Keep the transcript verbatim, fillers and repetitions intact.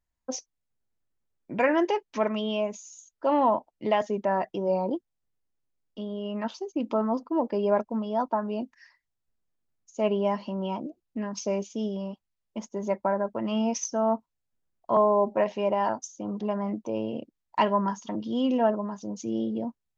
Pues, realmente por mí es como la cita ideal y no sé si podemos como que llevar comida también, sería genial. No sé si estés de acuerdo con eso o prefieras simplemente algo más tranquilo, algo más sencillo.